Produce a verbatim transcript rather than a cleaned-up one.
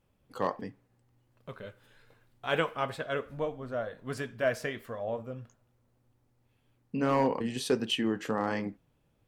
caught me. Okay. I don't, obviously, I don't, what was I, was it, did I say it for all of them? No, you just said that you were trying